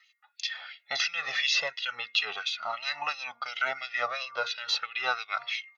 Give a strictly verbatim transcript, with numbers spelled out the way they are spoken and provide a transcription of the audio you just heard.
És un edifici entre mitgeres, a l'angle del carrer medieval de Sant Cebrià de Baix.